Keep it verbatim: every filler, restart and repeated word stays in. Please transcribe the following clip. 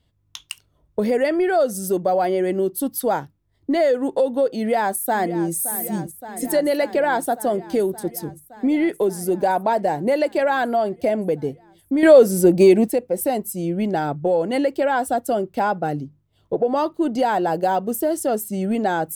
Ohere mmiri ozuzo bawanyere n'ụtụtụ a na-eru ogo iri asaa na isii site n'elekere asatọ nke ụtụtụ. Mmiri ozuzo ga-agbada n'elekere anọ nke mgbede. Mmiri ozuzo ga-erute pasentị iri na abụọ n'elekere asatọ nke abalị. Okpomọkụ dị ala ga-abụ Celsius iri na atọ